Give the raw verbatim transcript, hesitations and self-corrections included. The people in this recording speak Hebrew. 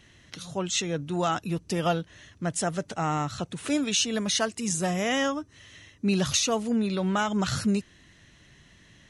ככל שידוע יותר על מצב החטופים, ושהיא למשל תיזהר מלחשוב ומלומר מחניק